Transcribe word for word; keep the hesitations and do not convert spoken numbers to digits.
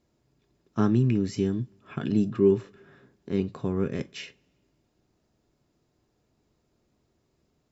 Army Museum Hartley Grove and Coral Edge